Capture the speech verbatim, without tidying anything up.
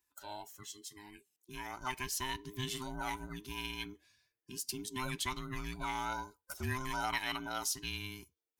call for Cincinnati. Yeah, like I said, divisional rivalry game. These teams know each other really well. Clearly a lot of animosity.